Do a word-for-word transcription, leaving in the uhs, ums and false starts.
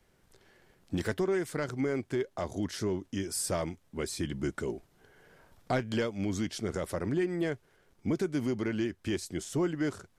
Некаторыя фрагменты агучваў і сам Васіль Быкаў. А для музычнага афармлення мы тады выбралі песню «Сольвег»